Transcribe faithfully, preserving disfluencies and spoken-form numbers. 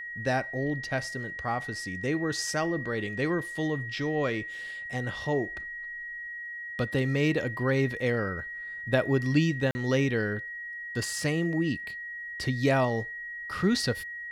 that Old Testament prophecy. They were celebrating. They were full of joy and hope. But they made a grave error that would lead them later, the same week, to yell, "Crucify."